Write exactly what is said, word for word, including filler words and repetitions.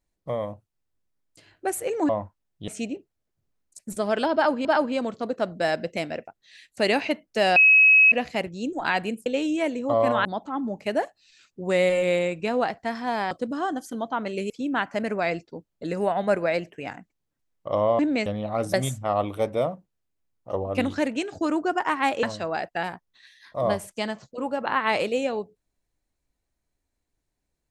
اه. بس المهم اه. يا سيدي، ظهر لها بقى وهي بقى وهي مرتبطه ب- بتامر بقى. فراحت مرة خارجين وقاعدين في ليا اللي هو كانوا على اه. مطعم وكده، وجا وقتها خطيبها نفس المطعم اللي هي فيه مع تامر وعيلته، اللي هو عمر وعيلته يعني. اه، المهم، يعني بس عازمينها على الغداء او على كانوا ال... خارجين خروجه بقى عائلة اه. وقتها. اه. بس كانت خروجه بقى عائليه